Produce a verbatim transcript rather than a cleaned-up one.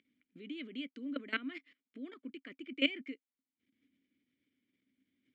விடிய விடிய தூங்க விடாம பூனைக்குட்டி கத்திக்கிட்டே இருக்கு.